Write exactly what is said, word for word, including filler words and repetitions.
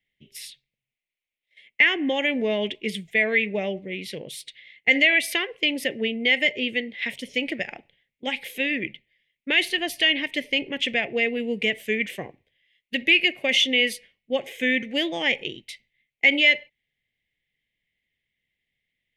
Our modern world is very well resourced, and there are some things that we never even have to think about, like food. Most of us don't have to think much about where we will get food from. The bigger question is, what food will I eat? And yet,